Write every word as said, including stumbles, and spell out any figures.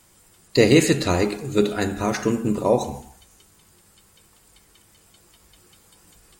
Der Hefeteig wird ein paar Stunden brauchen.